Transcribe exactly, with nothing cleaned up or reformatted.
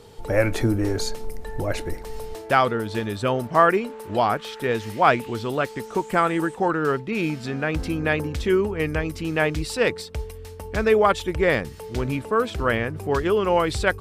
My attitude is, watch me. Doubters in his own party watched as White was elected Cook County Recorder of Deeds in nineteen ninety-two and nineteen ninety-six. And they watched again when he first ran for Illinois Secretary